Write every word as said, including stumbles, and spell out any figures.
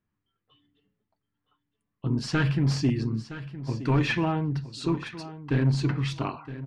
On the second season of Deutschland sucht den Superstar.